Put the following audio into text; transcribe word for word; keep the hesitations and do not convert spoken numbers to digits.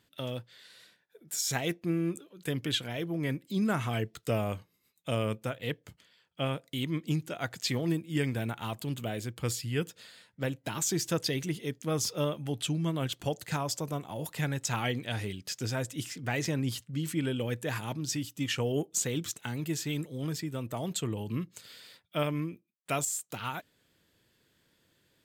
äh, Seiten, den Beschreibungen innerhalb der, äh, der App äh, eben Interaktion in irgendeiner Art und Weise passiert, weil das ist tatsächlich etwas, äh, wozu man als Podcaster dann auch keine Zahlen erhält. Das heißt, ich weiß ja nicht, wie viele Leute haben sich die Show selbst angesehen, ohne sie dann downzuladen. Ähm, dass da